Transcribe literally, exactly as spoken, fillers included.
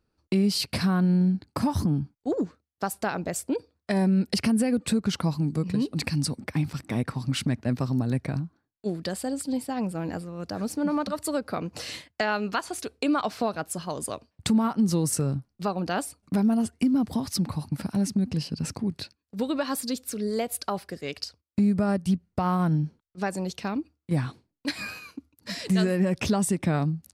Ich kann kochen. Uh, was da am besten? Ähm, ich kann sehr gut türkisch kochen, wirklich. Mhm. Und ich kann so einfach geil kochen, schmeckt einfach immer lecker. Oh, uh, das hättest du nicht sagen sollen. Also da müssen wir nochmal drauf zurückkommen. Ähm, was hast du immer auf Vorrat zu Hause? Tomatensoße. Warum das? Weil man das immer braucht zum Kochen, für alles Mögliche. Das ist gut. Worüber hast du dich zuletzt aufgeregt? Über die Bahn. Weil sie nicht kam? Ja. Dieser, der Klassiker.